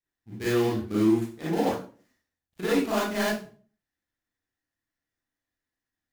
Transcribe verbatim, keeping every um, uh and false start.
build, move, and more. Today's podcast